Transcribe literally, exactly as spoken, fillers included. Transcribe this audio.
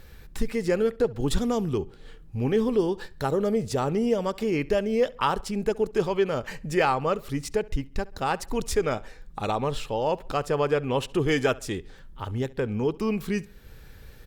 থেকে যেন একটা বোঝা নামলো। মনে হলো কারণ আমি জানি আমাকে এটা নিয়ে আর চিন্তা করতে হবে না যে আমার ফ্রিজটা ঠিকঠাক কাজ করছে না আর আমার সব কাঁচা বাজার নষ্ট হয়ে যাচ্ছে। আমি একটা নতুন ফ্রিজ